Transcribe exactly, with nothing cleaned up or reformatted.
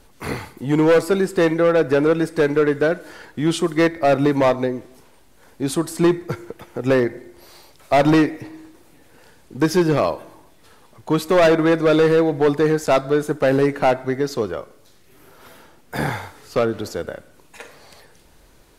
Universally standard or generally standard is that you should get early morning, you should sleep late, early. This is how. कुछ तो आयुर्वेद वाले हैं वो बोलते हैं सात बजे से पहले ही खा पी के सो जाओ. Sorry to say that.